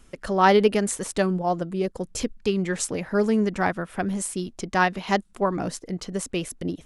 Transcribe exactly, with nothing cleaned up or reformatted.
It collided against the stone wall. The vehicle tipped dangerously, hurling the driver from his seat to dive head foremost into the space beneath.